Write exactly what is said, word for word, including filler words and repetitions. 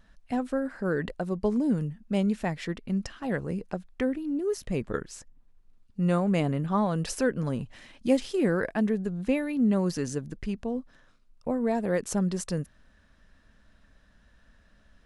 ever heard of a balloon manufactured entirely of dirty newspapers? No man in Holland, certainly, yet here, under the very noses of the people, or rather at some distance,